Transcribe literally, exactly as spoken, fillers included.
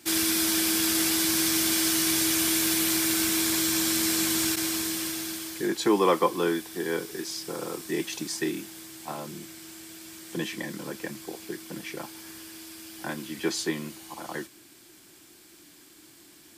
Okay, the tool that I've got loaded here is uh, the H T C um, finishing eight millimeter again four through finisher, and you've just seen I, I